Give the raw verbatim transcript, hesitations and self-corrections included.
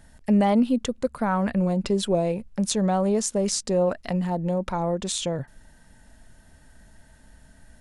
And then he took the crown and went his way, and Sir Melias lay still and had no power to stir.